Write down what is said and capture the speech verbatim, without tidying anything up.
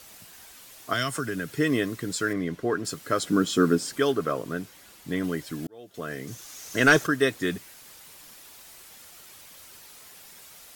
I offered an opinion concerning the importance of customer service skill development, namely through role-playing, and I predicted